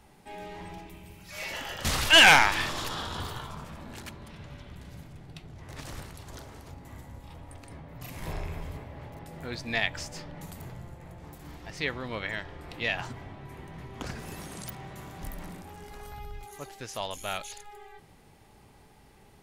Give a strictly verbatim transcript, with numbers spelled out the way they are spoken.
Ah! Who's next? I see a room over here. Yeah. What's this all about?